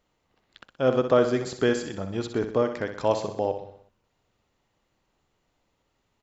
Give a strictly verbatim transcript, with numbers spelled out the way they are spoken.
Advertising space in a newspaper can cost a bomb.